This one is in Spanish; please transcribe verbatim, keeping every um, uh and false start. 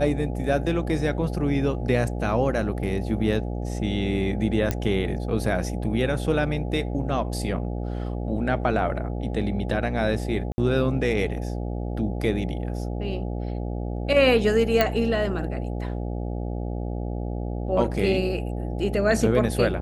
La identidad de lo que se ha construido de hasta ahora, lo que es Juviet, si dirías que eres. O sea, si tuvieras solamente una opción, una palabra, y te limitaran a decir, ¿tú de dónde eres? ¿Tú qué dirías? Sí, eh, yo diría Isla de Margarita. Porque, okay. Y te voy a decir por Venezuela. Qué.